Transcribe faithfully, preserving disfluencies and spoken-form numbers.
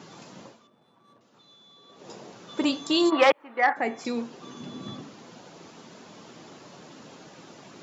Прикинь, я тебя хочу.